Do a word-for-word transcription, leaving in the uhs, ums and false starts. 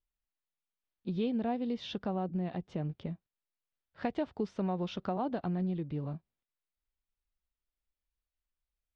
Ей нравились шоколадные оттенки. Хотя вкус самого шоколада она не любила.